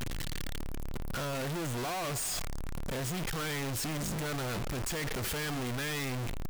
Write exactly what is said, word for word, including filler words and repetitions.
uh, his loss, as he claims he's gonna protect the family name